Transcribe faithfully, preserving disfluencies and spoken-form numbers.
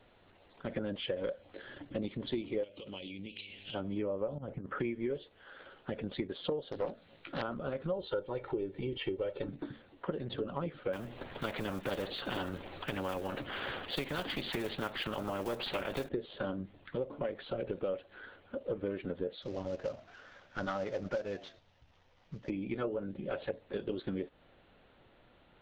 I can then share it. And you can see here I've got my unique um, U R L. I can preview it. I can see the source of it. Um, and I can also, like with YouTube, I can put it into an iframe and I can embed it um, anywhere I want. So you can actually see this in action on my website. I did this, um, I was quite excited about a version of this a while ago. And I embedded the, you know when I said that there was going to be a